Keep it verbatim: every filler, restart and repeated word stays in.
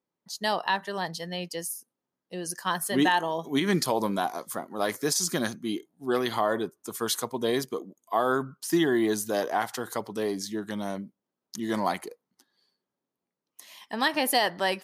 No, after lunch. And they just, it was a constant we, battle. We even told them that up front. We're like, this is going to be really hard at the first couple of days, but our theory is that after a couple of days, you're going to, you're going to like it. And like I said, like